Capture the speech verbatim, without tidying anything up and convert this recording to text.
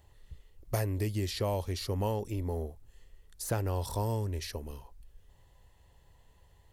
بنده شاه شماییم و ثناخوان شما.